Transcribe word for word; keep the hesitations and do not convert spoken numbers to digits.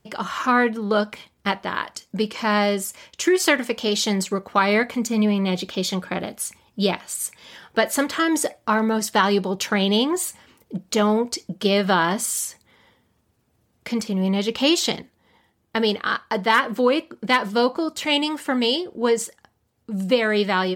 a hard look at that, because true certifications require continuing education credits, yes. But sometimes our most valuable trainings don't give us continuing education. I mean, I, that, vo- that vocal training for me was very valuable.